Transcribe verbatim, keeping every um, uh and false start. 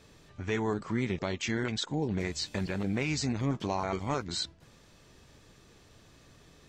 They were greeted by cheering schoolmates and an amazing hoopla of hugs.